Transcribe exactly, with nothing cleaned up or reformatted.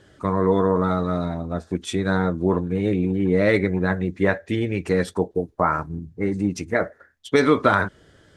con loro la, la, la cucina gourmet lì, eh, che mi danno i piattini che esco con fame e dici, "Cazzo, ho speso tanto.